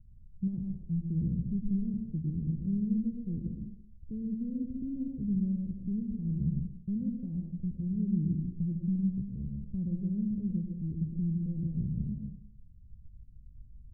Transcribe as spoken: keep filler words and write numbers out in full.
Much I fear he pronounced to be an amiable fool. There adhered too much of the milk of human kindness, unrefreshed and unrelieved of its mawkishness by the rum or whiskey of human frailty in her.